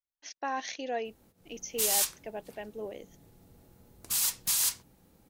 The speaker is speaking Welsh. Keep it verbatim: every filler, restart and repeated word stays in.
bach i roi i ti ar gyfer dy ben-blwydd?